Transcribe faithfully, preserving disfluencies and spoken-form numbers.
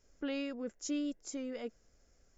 blue with G two